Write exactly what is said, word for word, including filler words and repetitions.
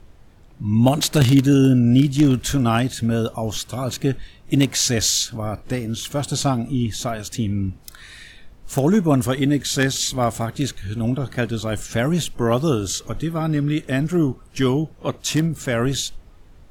Monsterhittet Need You Tonight med australske In Excess var dagens første sang i sejrsteamen. Forløberen for In Excess var faktisk nogen, der kaldte sig Farris Brothers, og det var nemlig Andrew, Joe og Tim Farris.